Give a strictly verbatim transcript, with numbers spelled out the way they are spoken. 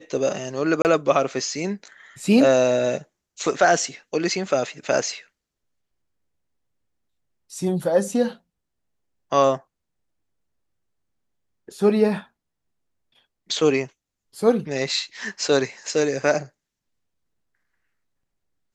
حته بقى، يعني قول لي بلد بحرف السين. سين. آه في, في اسيا، قول لي سين في آسيا في اسيا. سين في آسيا. اه. سوريا. سوريا. سوري. ماشي. سوري سوريا فعلا.